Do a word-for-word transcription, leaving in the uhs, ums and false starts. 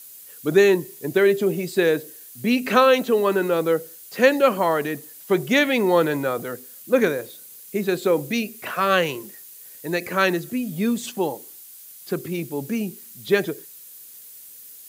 But then in thirty-two, he says, be kind to one another, tenderhearted, forgiving one another. Look at this. He says, so be kind. And that kindness, be useful to people. Be gentle.